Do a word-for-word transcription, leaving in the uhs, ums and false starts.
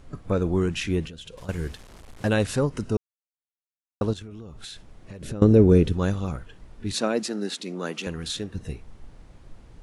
by the words she had just uttered, and I felt that those her looks had found their way to my heart, besides enlisting my generous sympathy.